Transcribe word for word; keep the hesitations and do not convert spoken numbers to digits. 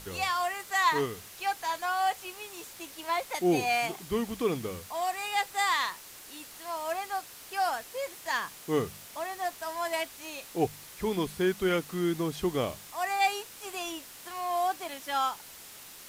いや俺さ、うん、今日楽しみにしてきましたって。どういうことなんだ。俺がさ、いつも俺の今日生徒さん、うん、俺の友達。お、今日の生徒役の書が俺が一致でいつも会うてるでしょ。